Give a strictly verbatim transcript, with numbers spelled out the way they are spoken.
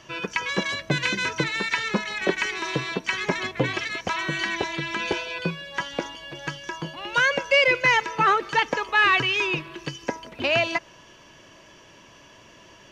मंदिर में पहुंचत बाड़ी हेल